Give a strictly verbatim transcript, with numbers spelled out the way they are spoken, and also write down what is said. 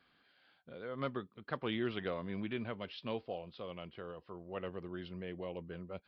Uh, I remember a couple of years ago, I mean, we didn't have much snowfall in southern Ontario for whatever the reason may well have been, but